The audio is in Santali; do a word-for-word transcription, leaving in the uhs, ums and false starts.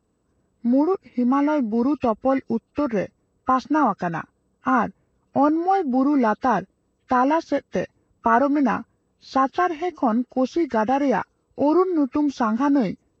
ᱢᱩᱲᱩᱫ ᱦᱤᱢᱟᱞᱚᱭ ᱵᱩᱨᱩ ᱛᱚᱯᱚᱞ ᱩᱛᱛᱚᱨ ᱨᱮ ᱯᱟᱥᱱᱟᱣ ᱟᱠᱟᱱᱟ ᱟᱨ ᱚᱱᱢᱚᱭ ᱵᱩᱨᱩ ᱞᱟᱛᱟᱨ ᱛᱟᱞᱟ ᱥᱮᱫᱛᱮ ᱯᱟᱨᱚᱢᱮᱱᱟ ᱥᱟᱪᱟᱨᱦᱮ ᱠᱷᱚᱱ ᱠᱳᱥᱤ ᱜᱟᱰᱟ ᱨᱮᱭᱟᱜ ᱚᱨᱩᱱ ᱧᱩᱛᱩᱢ ᱥᱟᱸᱜᱷᱟ ᱱᱟᱹᱭ